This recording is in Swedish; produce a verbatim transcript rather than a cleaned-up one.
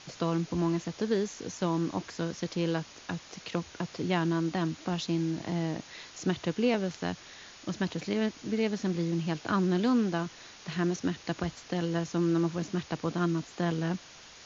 storm på många sätt och vis, som också ser till att, att, kropp, att hjärnan dämpar sin eh, smärtupplevelse. Och smärtupplevelsen blir ju en helt annorlunda. Det här med smärta på ett ställe som när man får smärta på ett annat ställe.